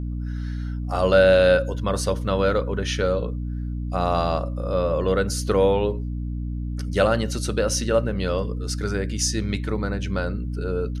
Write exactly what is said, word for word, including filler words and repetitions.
ale Otmar Szafnauer odešel a uh, Lorenz Stroll dělá něco, co by asi dělat neměl, skrze jakýsi mikromanagement, uh,